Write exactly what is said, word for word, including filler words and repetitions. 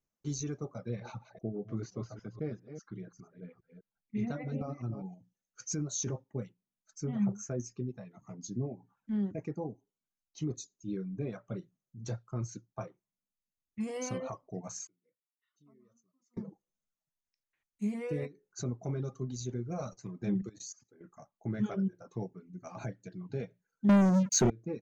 煮汁とかで発酵をブーストさせて作るやつなんで、見た目があの普通の白っぽい、普通の白菜漬けみたいな感じの、うん、だけど、キムチっていうんで、やっぱり若干酸っぱい、その発酵が進んでっていうやつなんですけど、で、その米のとぎ汁が、そのでんぷん質というか、米から出た糖分が入ってるので、うん、それで